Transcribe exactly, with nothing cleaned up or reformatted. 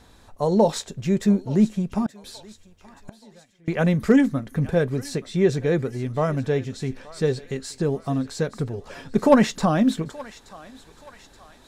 are lost due to leaky pipes. An improvement compared with six years ago, but the Environment Agency says it's still unacceptable. The Cornish Times looked